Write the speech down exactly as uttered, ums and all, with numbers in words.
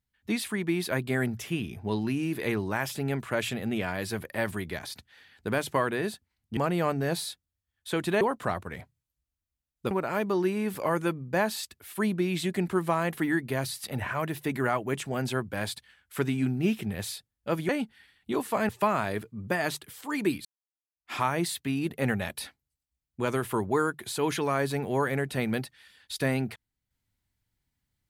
These freebies, I guarantee, will leave a lasting impression in the eyes of every guest. The best part is, money on this, so today your property. What I believe are the best freebies you can provide for your guests and how to figure out which ones are best for the uniqueness of your. You'll find five best freebies. High-speed internet. Whether for work, socializing, or entertainment, staying